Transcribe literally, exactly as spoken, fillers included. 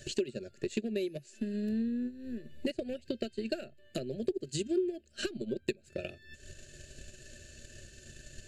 ひとりじゃなくて よん、ごめいいます。うーんでその人たちがあのもともと自分の班も持ってますから